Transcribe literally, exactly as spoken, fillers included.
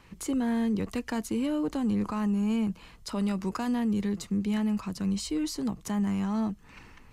하지만 여태까지 해오던 일과는 전혀 무관한 일을 준비하는 과정이 쉬울 순 없잖아요.